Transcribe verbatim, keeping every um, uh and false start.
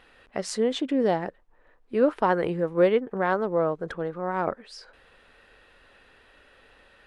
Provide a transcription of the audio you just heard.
As soon as you do that, you will find that you have ridden around the world in twenty-four hours.